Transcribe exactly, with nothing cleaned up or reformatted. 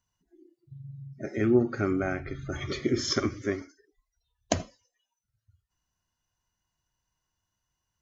It will come back if I do something.